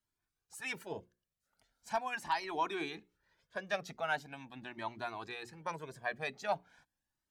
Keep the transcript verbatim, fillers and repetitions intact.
삼, 사. 삼월 사일 월요일 현장 직관하시는 분들 명단 어제 생방송에서 발표했죠?